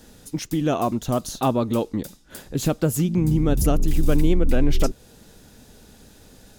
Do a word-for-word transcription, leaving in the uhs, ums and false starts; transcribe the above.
einen Spieleabend hat. Aber glaub mir, ich hab das Siegen niemals satt, ich übernehme deine Stadt.